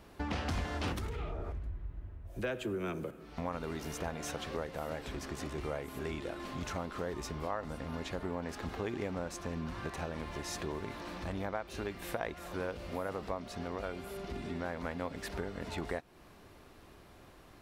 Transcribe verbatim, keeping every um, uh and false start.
That you remember. One of the reasons Danny's such a great director is because he's a great leader. You try and create this environment in which everyone is completely immersed in the telling of this story, and you have absolute faith that whatever bumps in the road you may or may not experience, you'll get